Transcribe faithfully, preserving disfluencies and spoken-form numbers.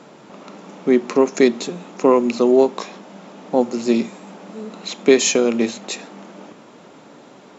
We profit from the work of the specialist.